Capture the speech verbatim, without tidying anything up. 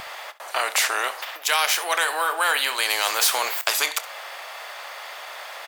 Oh, true. Josh, what are, where, where are you leaning on this one? I think